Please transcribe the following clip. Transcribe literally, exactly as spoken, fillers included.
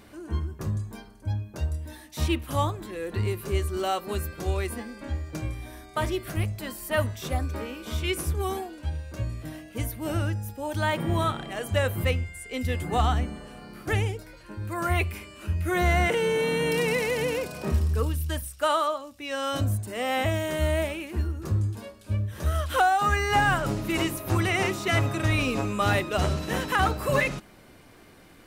She pondered if his love was poison, but he pricked her so gently she swooned. His words poured like wine as their fates intertwined. Prick, prick, prick goes the scorpion's tail. Oh, love, it is foolish and green, my love. How quick